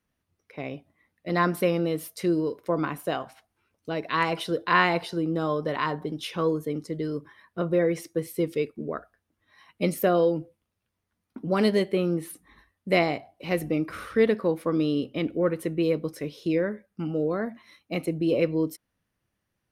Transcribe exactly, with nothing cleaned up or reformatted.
Okay. And I'm saying this too for myself. Like I actually I actually know that I've been chosen to do a very specific work. And so one of the things that has been critical for me in order to be able to hear more and to be able